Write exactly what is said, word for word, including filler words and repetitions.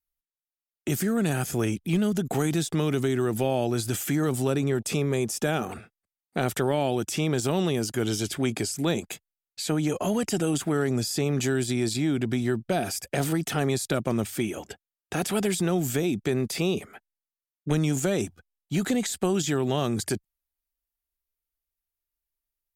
If you're an athlete, you know the greatest motivator of all is the fear of letting your teammates down. After all, a team is only as good as its weakest link, so you owe it to those wearing the same jersey as you to be your best every time you step on the field. That's why there's no vape in team. When you vape, you can expose your lungs to